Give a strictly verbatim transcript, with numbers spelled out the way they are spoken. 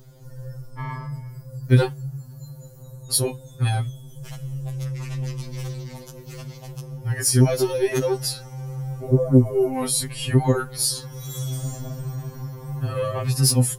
Bitte? So, ja. Dann geht's hier weiter redet. Oh, Secured. Äh, habe ich das auf